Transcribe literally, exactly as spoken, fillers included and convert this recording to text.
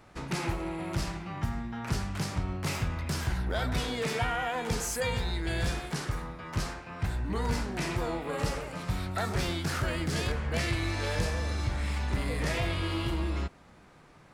Write me a line and save it. Move over, I may crave it, baby. It ain't